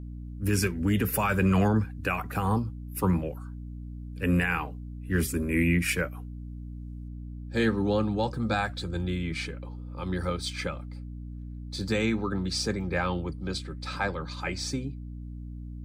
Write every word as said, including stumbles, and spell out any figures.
Visit we defy the norm dot com for more. And now, here's the New You Show. Hey everyone, welcome back to the New You Show. I'm your host, Chuck. Today we're going to be sitting down with Mister Tyler Heise.